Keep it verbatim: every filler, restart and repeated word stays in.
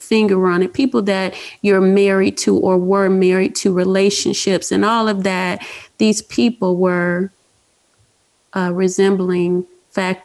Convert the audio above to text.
finger on it, people that you're married to or were married to, relationships and all of that. These people were uh, resembling fact